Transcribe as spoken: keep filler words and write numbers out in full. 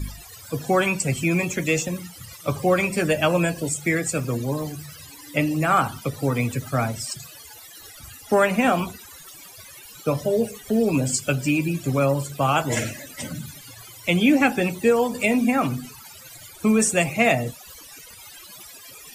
according to human tradition, according to the elemental spirits of the world, and not according to Christ. For in him, the whole fullness of deity dwells bodily, and you have been filled in him, who is the head,